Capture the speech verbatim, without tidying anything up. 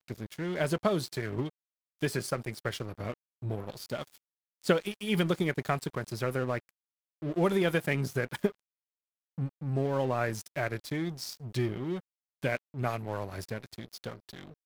true, as opposed to this is something special about moral stuff. So e- even looking at the consequences, are there like, what are the other things that moralized attitudes do that non-moralized attitudes don't do?